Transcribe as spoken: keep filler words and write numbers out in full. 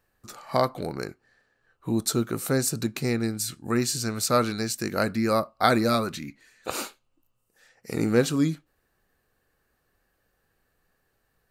Hawkwoman, who took offense to Cannon's racist and misogynistic ideo- ideology. And eventually,